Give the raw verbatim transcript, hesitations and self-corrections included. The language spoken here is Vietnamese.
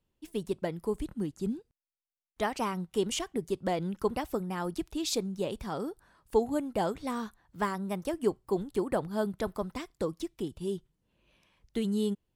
vì dịch bệnh covid mười chín. Rõ ràng, kiểm soát được dịch bệnh cũng đã phần nào giúp thí sinh dễ thở, phụ huynh đỡ lo và ngành giáo dục cũng chủ động hơn trong công tác tổ chức kỳ thi. Tuy nhiên,